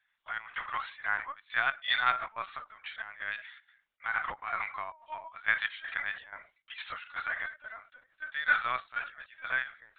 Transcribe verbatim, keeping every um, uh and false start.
vagy mondjuk rossz irányba viszi el. Én általában azt szoktam csinálni, hogy megpróbálunk a, a, az edzéseken egy ilyen biztos közeget teremteni. Tehát érezze azt, hogy, hogy ide lejövünk,